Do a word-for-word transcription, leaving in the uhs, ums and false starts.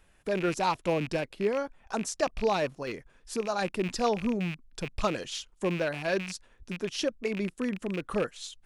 Fender's aft on deck here, and step lively, so that I can tell whom to punish from their heads, that the ship may be freed from the curse.